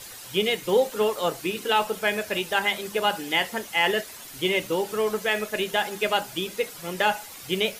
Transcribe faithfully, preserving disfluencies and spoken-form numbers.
जिन्हें दो करोड़ और बीस लाख रुपए में खरीदा है। इनके बाद नेथन एलिस जिन्हें दो करोड़ रुपए में खरीदा। इनके बाद दीपक होंडा जिन्हें